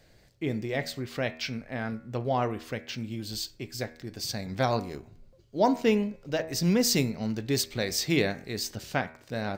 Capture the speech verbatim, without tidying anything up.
in the X refraction, and the Y refraction uses exactly the same value. One thing that is missing on the displays here is the fact that